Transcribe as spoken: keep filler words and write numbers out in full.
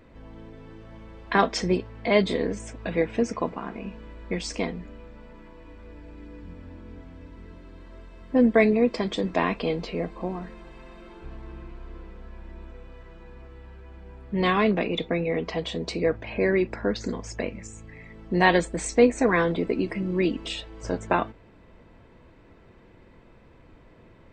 out to the edges of your physical body, your skin. Then bring your attention back into your core. Now I invite you to bring your attention to your peripersonal space, and that is the space around you that you can reach. So it's about